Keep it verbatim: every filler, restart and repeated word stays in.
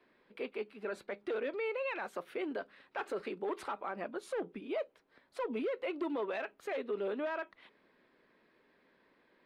Kijk, ik, ik respecteer uw mening en als ze vinden dat ze geen boodschap aan hebben, so be it. So be it. Ik doe mijn werk, zij doen hun werk.